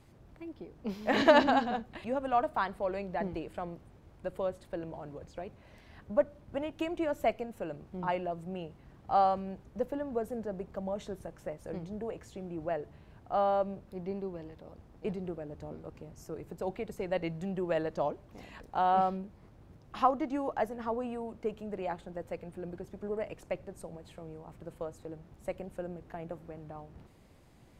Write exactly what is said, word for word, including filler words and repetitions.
Thank you. You have a lot of fan following that hmm. day from the first film onwards, right? But when it came to your second film, hmm. I Love Me, um, the film wasn't a big commercial success, or hmm. it didn't do extremely well. Um, it didn't do well at all. It yeah. didn't do well at all. Okay, so if it's okay to say that it didn't do well at all, yeah, um, how did you, as in, how were you taking the reaction of that second film? Because people would have expected so much from you after the first film. Second film, it kind of went down.